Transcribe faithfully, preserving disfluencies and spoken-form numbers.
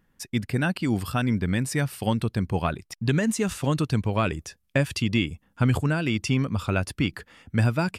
עדכנה כי הובחן עם דמנציה פרונטוטמפורלית. דמנציה פרונטוטמפורלית, F T D, המכונה לעתים מחלת פיק, מהווה